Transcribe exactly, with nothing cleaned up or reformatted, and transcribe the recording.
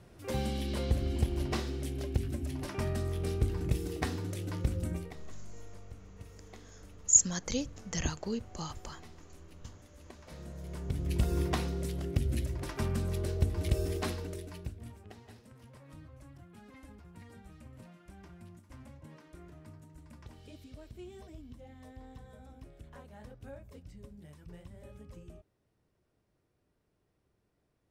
Смотреть «Дорогой папа». Perfect tune and a melody.